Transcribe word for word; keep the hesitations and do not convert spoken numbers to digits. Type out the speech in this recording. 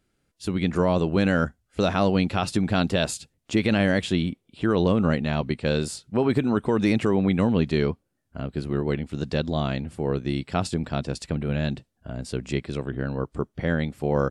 so we can draw the winner for the Halloween costume contest. Jake and I are actually here alone right now because, well, we couldn't record the intro when we normally do uh, because we were waiting for the deadline for the costume contest to come to an end. Uh, and so Jake is over here and we're preparing for